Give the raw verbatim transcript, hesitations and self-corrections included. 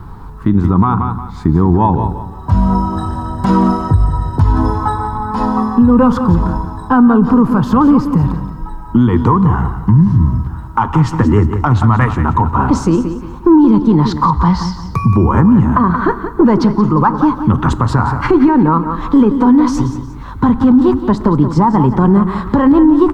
Fins demà, si Déu vol. L'horòscop amb el professor Lester. Letona, mm, aquesta llet es mereix una copa. Sí, mira quines copes. Bohèmia? Ah, de Txecoslovàquia. No t'has passat? Jo no, Letona sí. Perquè amb llet pasteuritzada Letona prenem llet